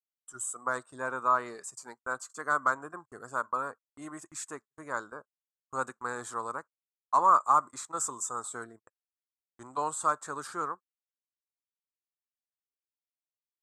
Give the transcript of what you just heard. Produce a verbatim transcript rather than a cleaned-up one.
büyütürsün. Belki ileride daha iyi seçenekler çıkacak. Abi ben dedim ki mesela bana iyi bir iş teklifi geldi. Product Manager olarak. Ama abi iş nasıldı sana söyleyeyim. Günde on saat çalışıyorum.